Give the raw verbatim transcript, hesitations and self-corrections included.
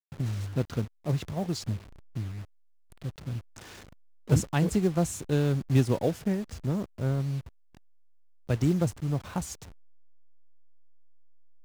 mhm. da drin. Aber ich brauche es nicht. Mhm. Da drin. Das Und, Einzige, was äh, mir so auffällt, ne, ähm, bei dem, was du noch hast,